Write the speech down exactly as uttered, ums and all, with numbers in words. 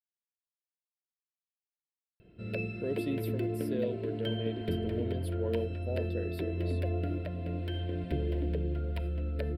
Proceeds from its sale were donated to the Women's Royal Voluntary Service.